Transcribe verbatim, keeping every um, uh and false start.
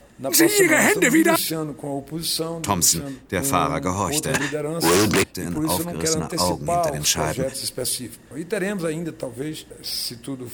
Sie Ihre Hände wieder! Thompson, der Fahrer, gehorchte, blickte in aufgerissene Augen hinter den Scheiben.